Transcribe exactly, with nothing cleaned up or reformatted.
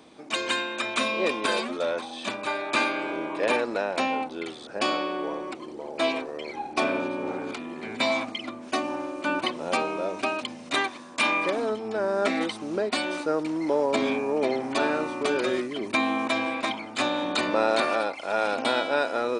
in your flesh. Can I just have one more night with you, my love? Can I just make some more romance with you, my